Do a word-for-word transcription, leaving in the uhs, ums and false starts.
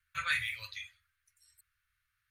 Barba i bigoti.